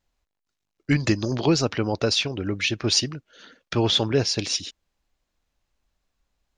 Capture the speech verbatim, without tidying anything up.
Une des nombreuses implémentations de l'objet possible peut ressembler à celle-ci.